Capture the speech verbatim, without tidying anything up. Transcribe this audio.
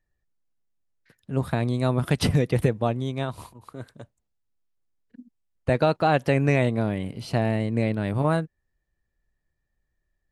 ลูกค้างี่เง่าไม่ค่อยเจอเจอแต่บอสงี่เง่าแต่ก็ก็อาจจะเหนื่อยหน่อยใช่เหนื่อยหน่อยเพราะว่า